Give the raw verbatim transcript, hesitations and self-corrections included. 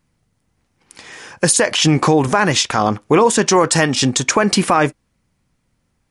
A section called Vanished Khan will also draw attention to twenty-five